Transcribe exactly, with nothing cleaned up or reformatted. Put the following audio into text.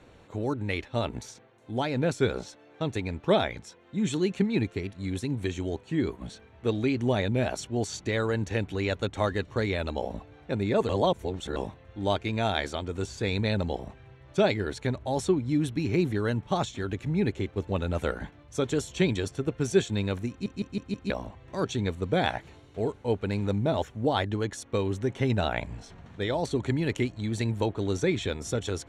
coordinate hunts. Lionesses, hunting and prides usually communicate using visual cues. The lead lioness will stare intently at the target prey animal, and the other will locking eyes onto the same animal. Tigers can also use behavior and posture to communicate with one another, such as changes to the positioning of the eel, arching of the back, or opening the mouth wide to expose the canines. They also communicate using vocalization such as